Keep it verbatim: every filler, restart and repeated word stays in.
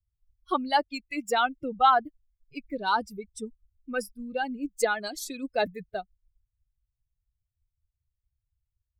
ਹਮਲਾ ਕੀਤੇ ਜਾਣ ਤੋਂ ਬਾਅਦ ਇੱਕ ਰਾਜ ਵਿੱਚੋਂ ਮਜ਼ਦੂਰਾਂ ਨੇ ਜਾਣਾ ਸ਼ੁਰੂ ਕਰ ਦਿੱਤਾ।